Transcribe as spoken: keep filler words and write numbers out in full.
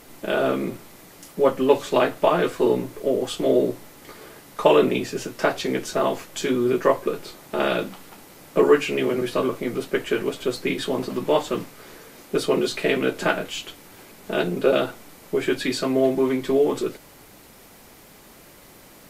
um, what looks like biofilm or small colonies is attaching itself to the droplet. Uh, originally when we started looking at this picture it was just these ones at the bottom. This one just came and attached, and uh, we should see some more moving towards it.